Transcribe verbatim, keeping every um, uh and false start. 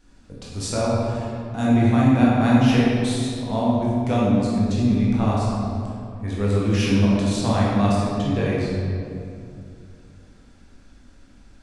to the cell, and behind that man-shaped arm with guns continually passing, his resolution not to sign lasted two days.